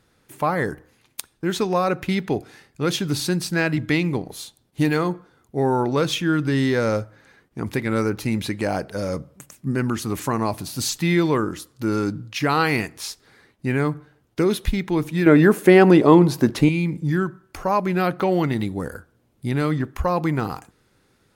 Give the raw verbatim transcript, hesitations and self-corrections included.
fired. There's a lot of people, unless you're the Cincinnati Bengals, you know, or unless you're the, uh, I'm thinking of other teams that got uh, members of the front office, the Steelers, the Giants, you know, those people, if you know your family owns the team, you're probably not going anywhere. You know, you're probably not.